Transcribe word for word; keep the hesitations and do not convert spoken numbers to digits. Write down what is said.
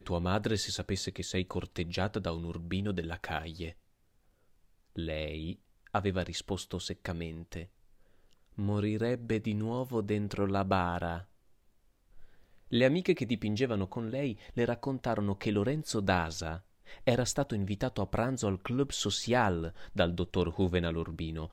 tua madre se sapesse che sei corteggiata da un urbino della calle. Lei aveva risposto seccamente: morirebbe di nuovo dentro la bara. Le amiche che dipingevano con lei le raccontarono che Lorenzo Dasa era stato invitato a pranzo al Club Social dal dottor Juvenal Urbino